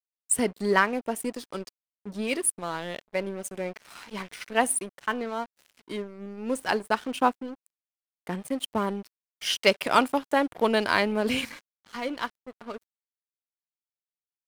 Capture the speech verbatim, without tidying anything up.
seit lange passiert ist und jedes Mal, wenn ich mir so denke: „Oh, ja, Stress, ich kann nicht mehr, ich muss alle Sachen schaffen", ganz entspannt, stecke einfach deinen Brunneneimer leer, einatmen, aus